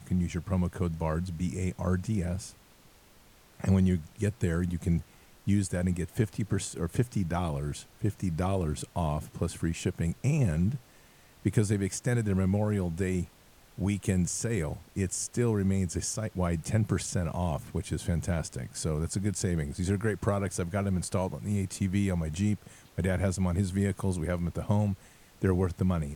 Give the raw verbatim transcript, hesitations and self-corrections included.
You can use your promo code BARDS, B A R D S. And when you get there, you can use that and get fifty percent or fifty dollars, fifty dollars off plus free shipping. And because they've extended their Memorial Day weekend sale, it still remains a site-wide ten percent off, which is fantastic. So that's a good savings. These are great products. I've got them installed on the A T V, on my Jeep. My dad has them on his vehicles. We have them at the home. They're worth the money.